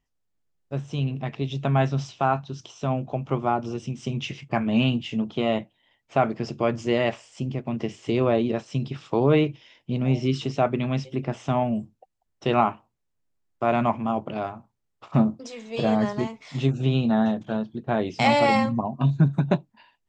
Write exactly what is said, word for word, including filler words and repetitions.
Assim, acredita mais nos fatos que são comprovados, assim, cientificamente, no que é, sabe, que você pode dizer é assim que aconteceu, é assim que foi, e não existe, sabe, nenhuma explicação, sei lá, paranormal para para Divina, né? divina, é, para explicar isso, não É, paranormal.